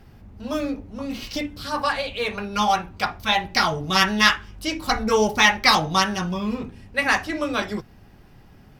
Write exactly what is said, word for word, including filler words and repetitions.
มึงมึงคิดภาพว่าไอเอมันนอนกับแฟนเก่ามันน่ะที่คอนโดแฟนเก่ามันน่ะมึงในขณะที่มึงอ่ะอยู่